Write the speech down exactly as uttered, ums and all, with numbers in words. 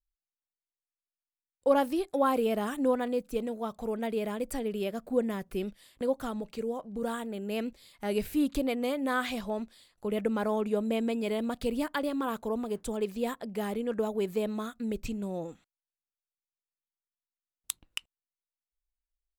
Urathi wa riera ni wonanitie ni gwakorwo na riera ritari riega kuona ati ni gukamukirwo mbura nene, gibii kinene na heho, kuria andu marorio memenyere makiria aria marakorwo magitwarithia ngari nundu wa gwithema mitino.